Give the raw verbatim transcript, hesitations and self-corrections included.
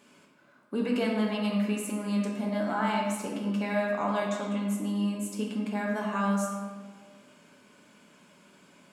We begin living increasingly independent lives, taking care of all our children's needs, taking care of the house,